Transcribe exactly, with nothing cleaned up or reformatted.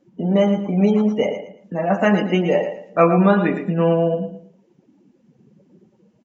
it meant it means that like last time they think that a woman with no